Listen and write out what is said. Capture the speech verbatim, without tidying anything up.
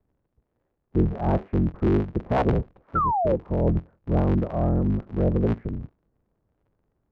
His action proved the catalyst for the so-called Round Arm Revolution.